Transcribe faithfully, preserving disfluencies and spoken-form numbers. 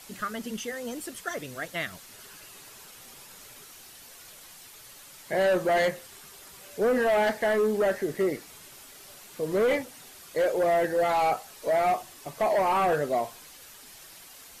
Be commenting, sharing, and subscribing right now. Hey everybody, when's the last time you brushed your teeth? For me, it was, uh, well, a couple of hours ago.